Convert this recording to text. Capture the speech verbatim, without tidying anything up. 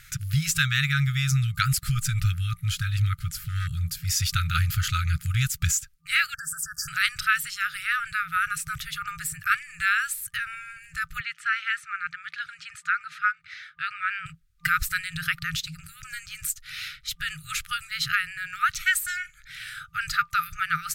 Wie ist dein Werdegang gewesen? So ganz kurz in ein paar Worten, stell dich mal kurz vor und wie es sich dann dahin verschlagen hat, wo du jetzt bist. Ja gut, das ist jetzt schon einunddreißig Jahre her und da war das natürlich auch noch ein bisschen anders in der Polizei Hessen. Man hat im mittleren Dienst angefangen, irgendwann gab es dann den Direkteinstieg im gehobenen Dienst. Ich bin ursprünglich eine Nordhessin und habe da auch meine Ausbildung